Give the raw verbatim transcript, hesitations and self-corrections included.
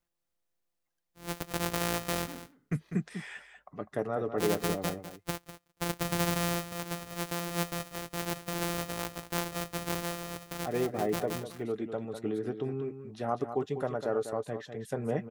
अब करना तो पड़ेगा थोड़ा भाई। अरे भाई तब मुश्किल होती तब मुश्किल होती। जैसे तुम जहाँ पे कोचिंग करना चाह रहे हो साउथ एक्सटेंशन में,